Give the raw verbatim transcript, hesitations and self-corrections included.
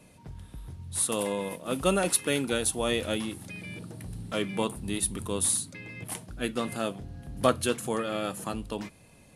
So I'm gonna explain, guys, why I I bought this, because I don't have budget for a Phantom